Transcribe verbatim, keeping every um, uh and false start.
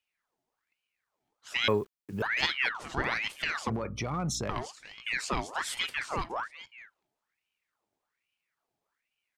So, what John says.